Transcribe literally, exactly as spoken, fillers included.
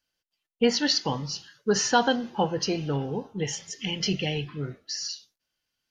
His response was Southern Poverty Law lists anti-gay groups.